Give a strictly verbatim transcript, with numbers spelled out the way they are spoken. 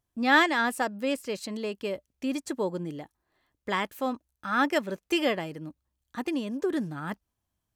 ഞാൻ ആ സബ്വേ സ്റ്റേഷനിലേക്ക് തിരിച്ചു പോകുന്നില്ല. പ്ലാറ്റ്ഫോം ആകെ വൃത്തികേടായിരുന്നു, അതിന് എന്തൊരു നാറ്റം.